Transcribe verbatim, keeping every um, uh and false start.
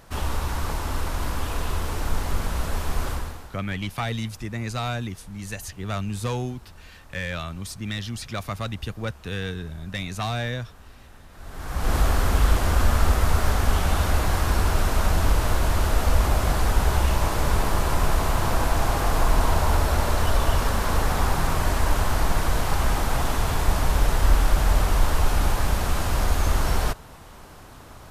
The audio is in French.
Comme les faire léviter dans les airs, les, les attirer vers nous autres. Euh, on a aussi des magies aussi qui leur font faire des pirouettes euh, dans les airs.